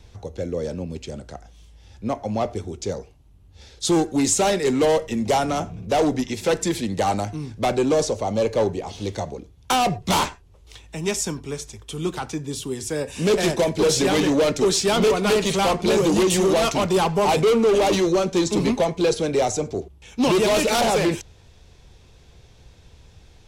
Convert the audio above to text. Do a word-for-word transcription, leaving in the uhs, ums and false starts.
Akope lawyer no mutuanaka. Not Omwape hotel. So we sign a law in Ghana that will be effective in Ghana, mm. but the laws of America will be applicable. Abba! And yes, simplistic to look at it this way. Say, make uh, it complex the way you want to. Make, make it complex the way you want to. I don't know why you want things to mm-hmm. be complex when they are simple. No, because I have been.